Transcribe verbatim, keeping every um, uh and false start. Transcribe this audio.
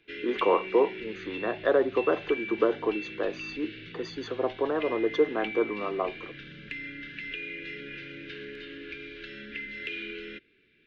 Il corpo, infine, era ricoperto di tubercoli spessi che si sovrapponevano leggermente l'uno all'altro.